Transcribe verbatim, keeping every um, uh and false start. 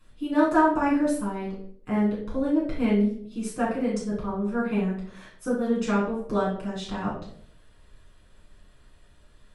He knelt down by her side, and pulling a pin, he stuck it into the palm of her hand so that a drop of blood gushed out.